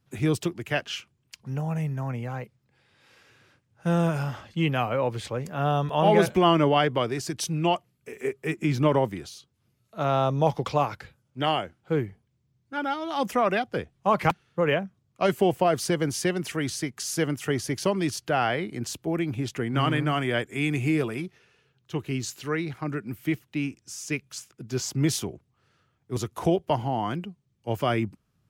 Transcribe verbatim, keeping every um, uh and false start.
Heels took the catch? nineteen ninety-eight. Uh, you know, obviously. Um, I'm I was go- blown away by this. It's not. It, it, he's not obvious. Uh, Michael Clark. No. Who? No, no. I'll throw it out there. Okay. Right, yeah. oh four five seven, seven three six, seven three six. On this day in sporting history, nineteen ninety-eight, mm-hmm. Ian Healy took his three hundred fifty-sixth dismissal. It was a caught behind of a